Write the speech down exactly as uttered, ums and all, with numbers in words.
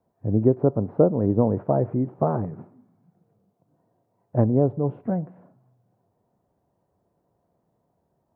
And he gets up and suddenly he's only five feet five. And he has no strength.